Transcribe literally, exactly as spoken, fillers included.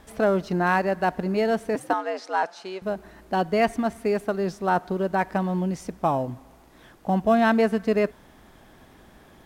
extraordinária da primeira sessão legislativa da décima sexta legislatura da Câmara Municipal. Compõe a mesa diretora